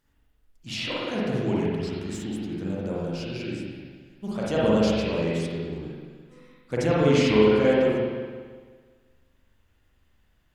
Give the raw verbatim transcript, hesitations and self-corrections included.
Еще какая-то воля тоже присутствует иногда в нашей жизни. Ну, хотя бы наша человеческая воля. Хотя бы еще какая-то